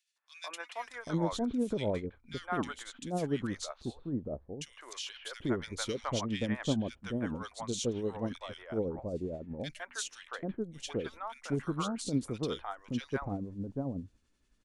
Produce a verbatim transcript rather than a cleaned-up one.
On the twentieth of August, the fleet, now reduced to three vessels, two of the ships having been somewhat damaged that they were once explored by the Admiral, entered the strait, which had not been traversed since the time of Magellan.